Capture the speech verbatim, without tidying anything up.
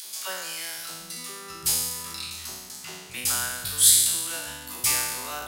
Panya mi mano cintura copiando a